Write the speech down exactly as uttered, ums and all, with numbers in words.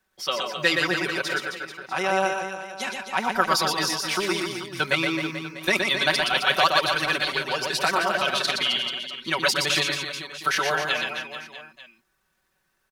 So, so they really think that's true. I, uh, yeah, yeah, I hope Kurt Russell is truly the main thing in the next match. I, I thought that was really going to be what it was this time around. I thought it was just going to be, you know, rescue mission for sure. And,